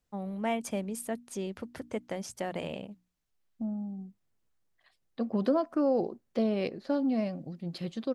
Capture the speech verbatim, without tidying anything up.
정말 재밌었지. 풋풋했던 시절에. 음. 또 고등학교 때 수학여행 우린 제주도를